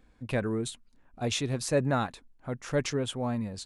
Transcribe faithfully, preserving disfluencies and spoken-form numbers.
Caderousse, I should have said not. How treacherous wine is!